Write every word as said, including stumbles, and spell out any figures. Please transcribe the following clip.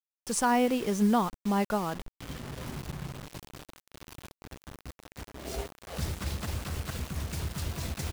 Society is not my God.